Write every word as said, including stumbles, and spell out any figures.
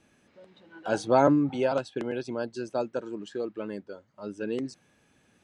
Es van enviar les primeres imatges d'alta resolució del planeta, els anells i la lluna.